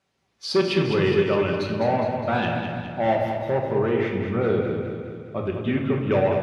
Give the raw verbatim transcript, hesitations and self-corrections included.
Situated on its north bank off Corporation Road are the Duke of York